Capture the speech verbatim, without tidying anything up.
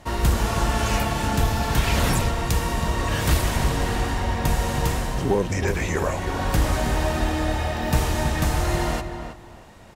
The world needed a hero.